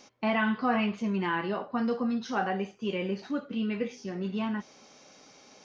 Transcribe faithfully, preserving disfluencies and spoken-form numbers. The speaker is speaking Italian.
Era ancora in seminario quando cominciò ad allestire le sue prime versioni di Anacreonte.